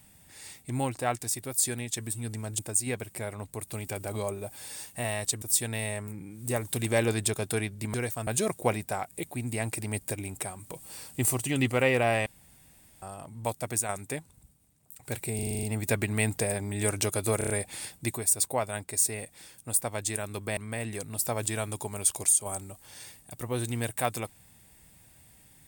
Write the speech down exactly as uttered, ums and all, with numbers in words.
In molte altre situazioni c'è bisogno di fantasia per creare un'opportunità da gol, eh, c'è bisogno di alto livello dei giocatori di maggiore, maggior qualità e quindi anche di metterli in campo. L'infortunio di Pereira è una botta pesante, perché inevitabilmente è il miglior giocatore di questa squadra, anche se non stava girando bene, meglio, non stava girando come lo scorso anno. A proposito di mercato, la